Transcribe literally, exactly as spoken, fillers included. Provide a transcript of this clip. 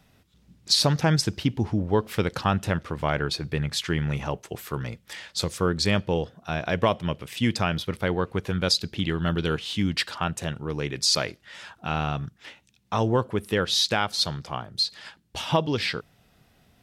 sometimes the people who work for the content providers have been extremely helpful for me. So for example, I, I brought them up a few times, but if I work with Investopedia, remember they're a huge content related site. Um, I'll work with their staff sometimes. Publisher.